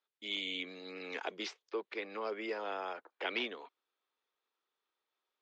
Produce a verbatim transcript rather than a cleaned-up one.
y mmm, ha visto que no había camino